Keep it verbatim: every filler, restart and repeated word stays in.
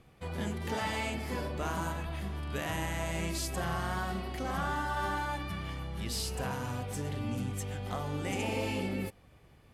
Een klein gebaar, wij staan klaar. Je staat er niet alleen.